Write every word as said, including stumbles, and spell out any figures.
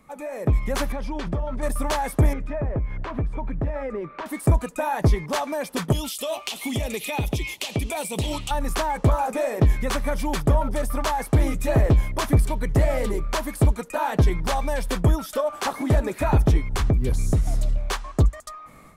Я захожу в дом, дверь срываю с петель. Пофиг сколько денег, пофиг сколько тачек. Главное, что был, что охуенный хавчик. Как тебя зовут, а не знают, поверь. Я захожу в дом, дверь срываю с петель. Пофиг сколько денег, пофиг сколько тачек. Главное, что был, что охуенный хавчик. Yes.